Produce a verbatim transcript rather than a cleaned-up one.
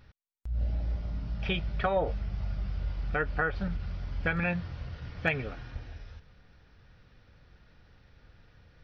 Keep toll. Third person, feminine, singular.